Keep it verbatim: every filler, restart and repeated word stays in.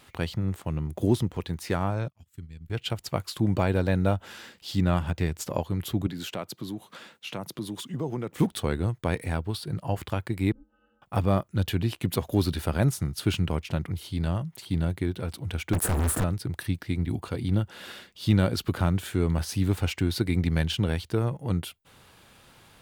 sprechen von einem großen Potenzial, auch für mehr Wirtschaftswachstum beider Länder. China hat ja jetzt auch im Zuge dieses Staatsbesuch, Staatsbesuchs über hundert Flugzeuge bei Airbus in Auftrag gegeben. Aber natürlich gibt es auch große Differenzen zwischen Deutschland und China. China gilt als Unterstützer Russlands im Krieg gegen die Ukraine. China ist bekannt für massive Verstöße gegen die Menschenrechte und